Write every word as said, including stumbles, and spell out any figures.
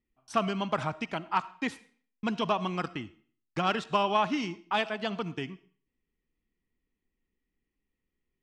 sambil memperhatikan, aktif mencoba mengerti. Garis bawahi ayat-ayat yang penting,